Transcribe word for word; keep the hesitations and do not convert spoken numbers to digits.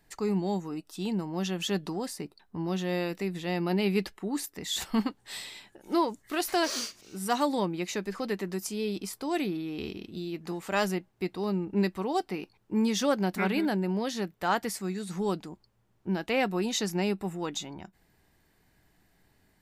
мовою. Тіно, може вже досить, може ти вже мене відпустиш. Ну, просто загалом, якщо підходити до цієї історії і до фрази «Пітон не проти», ні жодна тварина mm-hmm. не може дати свою згоду на те або інше з нею поводження.